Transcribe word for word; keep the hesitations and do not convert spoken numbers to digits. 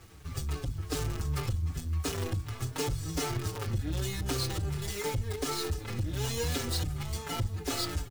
Millions of years, millions of